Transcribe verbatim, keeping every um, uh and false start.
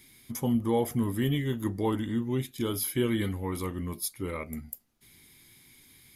Vom Dorf nur wenige Gebäude übrig, die als Ferienhäuser genutzt werden.